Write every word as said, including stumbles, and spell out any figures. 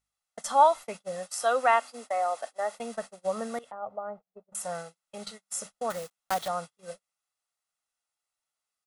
A tall figure, so wrapped in veil that nothing but the womanly outline could be discerned, entered supported by John Hewett.